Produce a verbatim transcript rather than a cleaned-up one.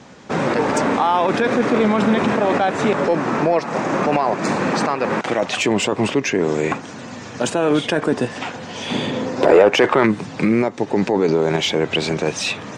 A očekujete li možda neke provokacije? Po, možda, pomalo, standardno. Pratit ćemo u svakom slučaju. I... A šta očekujete? Pa ja očekujem napokon pobjedu ove naše reprezentacije.